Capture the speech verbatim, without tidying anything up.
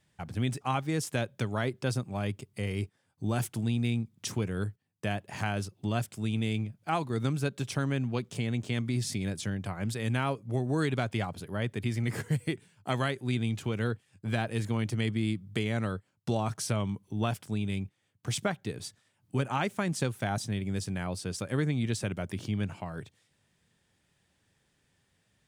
happens. I mean, it's obvious that the right doesn't like a left-leaning Twitter that has left-leaning algorithms that determine what can and can't be seen at certain times. And now we're worried about the opposite, right? That he's going to create a right-leaning Twitter that is going to maybe ban or block some left-leaning perspectives. What I find so fascinating in this analysis, like everything you just said about the human heart,